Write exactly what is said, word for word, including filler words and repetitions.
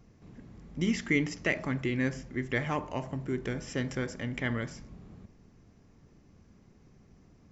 These screens stack containers with the help of computers sensors and cameras